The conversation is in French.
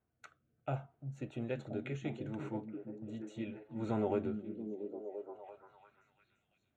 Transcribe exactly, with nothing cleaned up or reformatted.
Ah, c'est une lettre de cachet qu'il vous faut, dit-il, vous en aurez deux.